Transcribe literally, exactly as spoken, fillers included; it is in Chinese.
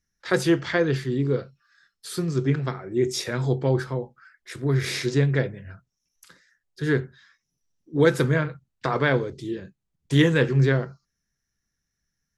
他其实拍的是一个《孙子兵法》的一个前后包抄，只不过是时间概念上，就是我怎么样打败我的敌人，敌人在中间，